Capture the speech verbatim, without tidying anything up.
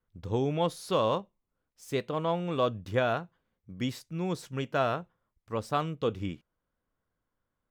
ধৌম্যশ্চ চেতনং লব্ধ্বা বিষ্ণুস্মৃতা প্ৰশান্তধীঃ